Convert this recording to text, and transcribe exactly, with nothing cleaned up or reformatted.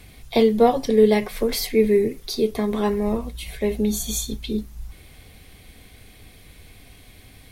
Elle borde le lac False River qui est un bras mort du fleuve Mississippi.